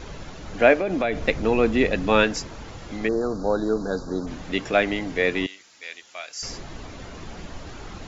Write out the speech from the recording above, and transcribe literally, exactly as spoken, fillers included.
Driven by technology advance, mail volume has been declining very, very fast.